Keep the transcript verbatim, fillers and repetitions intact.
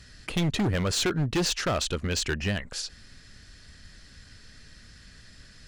came to him a certain distrust of Mister Jenks.